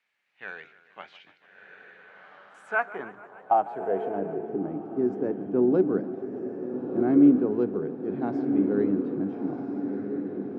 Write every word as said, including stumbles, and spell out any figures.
Harry, question. Second observation I'd like to make is that deliberate, and I mean deliberate, it has to be very intentional.